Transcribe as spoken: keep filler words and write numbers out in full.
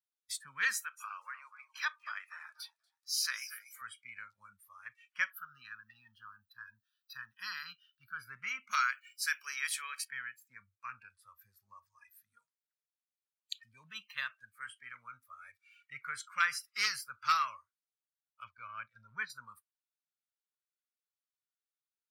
who is the power, you'll be kept by that. Safe, First Peter one five, kept from the enemy in John ten ten a, because the B part simply is you'll experience the abundance of his love life for you. And you'll be kept in First Peter one five because Christ is the power of God and the wisdom of